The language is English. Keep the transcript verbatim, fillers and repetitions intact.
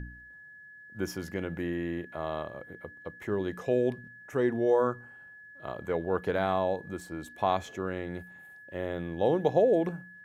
this is going to be uh, a, a purely cold trade war. Uh, they'll work it out. This is posturing. And lo and behold,